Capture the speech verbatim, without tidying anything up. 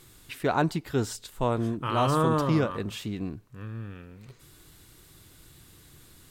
für Antichrist von ah. Lars von Trier entschieden. Hm.